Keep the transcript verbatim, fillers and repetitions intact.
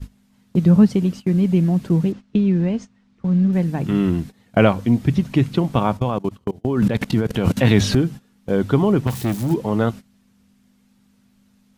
et de resélectionner des mentorés E E S pour une nouvelle vague. Mmh. Alors, une petite question par rapport à votre rôle d'activateur R S E. Euh, comment le portez-vous en un